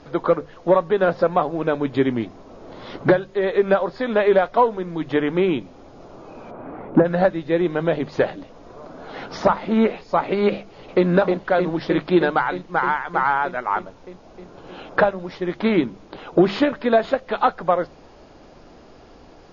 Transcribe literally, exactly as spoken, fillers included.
ذكر وربنا سماهم هنا مجرمين. قال إيه إن أرسلنا إلى قوم مجرمين، لأن هذه جريمة ما هي بسهلة. صحيح صحيح إنهم كانوا مشركين مع مع مع هذا العمل، كانوا مشركين، والشرك لا شك أكبر